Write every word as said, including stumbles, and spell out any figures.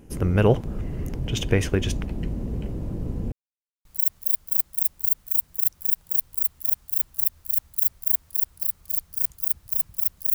It's the middle, just to basically just